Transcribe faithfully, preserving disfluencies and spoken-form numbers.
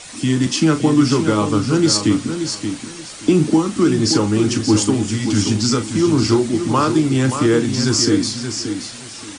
que ele tinha quando jogava RuneScape. Enquanto ele inicialmente postou vídeos de desafio no jogo Madden N F L dezesseis.